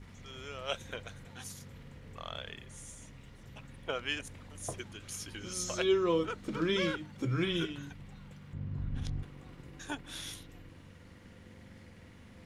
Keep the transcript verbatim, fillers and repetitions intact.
Nice. Vi considered suicide. Zero, three, three.